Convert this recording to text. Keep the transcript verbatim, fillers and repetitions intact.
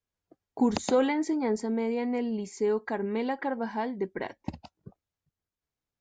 Cursó la enseñanza media en el Liceo Carmela Carvajal de Prat.